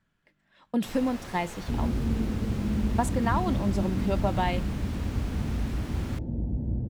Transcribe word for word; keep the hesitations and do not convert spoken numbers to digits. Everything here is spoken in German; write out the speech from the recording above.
und fünfunddreißig auf. Was genau in unserem Körper bei